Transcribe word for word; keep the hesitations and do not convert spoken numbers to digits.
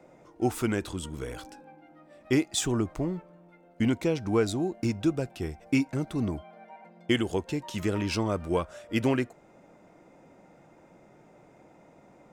aux fenêtres ouvertes. Et sur le pont, une cage d'oiseaux et deux baquets et un tonneau. Et le roquet qui vers les gens aboie et dont les